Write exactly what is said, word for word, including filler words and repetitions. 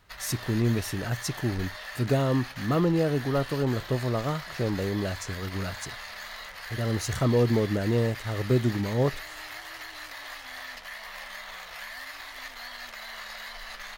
סיכונים ושנאת סיכון, וגם מה מניע רגולטורים לטוב או לרע כשהם באים לעצב רגולציה. הייתה לנו שיחה מאוד מאוד מעניינת, הרבה דוגמאות,